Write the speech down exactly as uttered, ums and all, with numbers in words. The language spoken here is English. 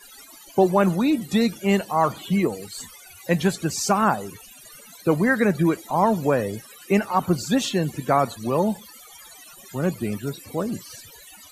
But when we dig in our heels and just decide that we're going to do it our way in opposition to God's will, we're in a dangerous place.